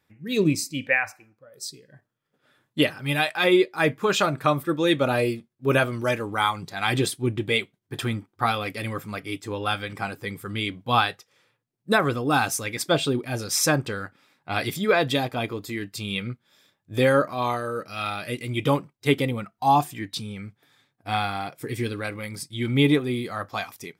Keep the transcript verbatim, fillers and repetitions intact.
really steep asking price here. Yeah, I mean, I, I, I push uncomfortably, but I would have him right around ten. I just would debate between probably like anywhere from like eight to eleven kind of thing for me. But nevertheless, like especially as a center, uh, if you add Jack Eichel to your team, there are, uh, and you don't take anyone off your team, uh, for if you're the Red Wings, you immediately are a playoff team.